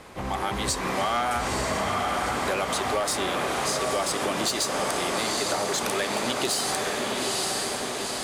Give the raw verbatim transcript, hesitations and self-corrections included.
Memahami semua uh, dalam situasi situasi kondisi seperti ini kita harus mulai mengikis